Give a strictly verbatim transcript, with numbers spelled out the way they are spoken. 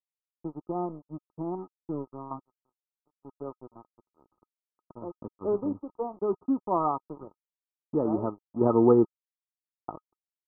Because again, you can't go wrong if you're built in that situation. Like, at least you can't go too far off the rim. Yeah, right? you have you have a way out.